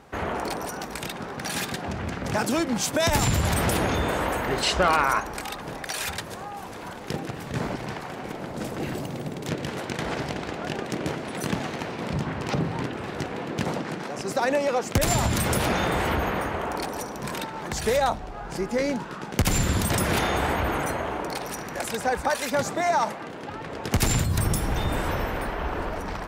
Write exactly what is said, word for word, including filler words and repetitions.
Da drüben, Speer! Nicht da! Das ist einer ihrer Speer! Ein Speer! Seht ihr ihn? Das ist ein feindlicher Speer!